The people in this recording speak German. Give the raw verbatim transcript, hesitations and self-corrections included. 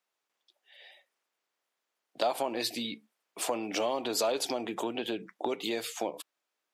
Davon ist die von Jean de Salzmann gegründete Gurdjieff